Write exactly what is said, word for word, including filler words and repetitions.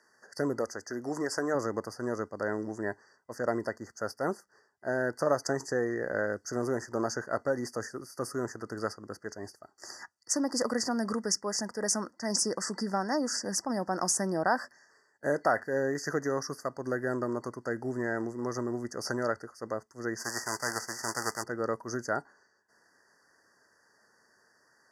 chcemy dotrzeć, czyli głównie seniorzy, bo to seniorzy padają głównie ofiarami takich przestępstw, coraz częściej przywiązują się do naszych apeli, stosują się do tych zasad bezpieczeństwa. Są jakieś określone grupy społeczne, które są częściej oszukiwane? Już wspomniał Pan o seniorach. Tak, jeśli chodzi o oszustwa pod legendą, no to tutaj głównie mów, możemy mówić o seniorach, tych osobach powyżej sześćdziesiątego do sześćdziesiątego piątego roku życia.